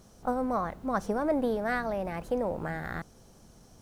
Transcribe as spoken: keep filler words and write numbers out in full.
เออหมอหมอคิดว่ามันดีมากเลยนะที่หนูมา